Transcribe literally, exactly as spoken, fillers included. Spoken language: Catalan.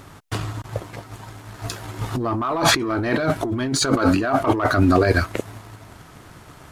La mala filanera comença a vetllar per la Candelera.